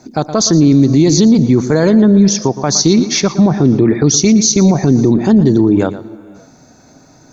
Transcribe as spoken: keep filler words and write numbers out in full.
Aṭas n yimedyazen i d-yufraren am Yusef Uqasi, Ccix Muḥend Ulḥusin, Si Muḥend Umḥend d wiyaḍ.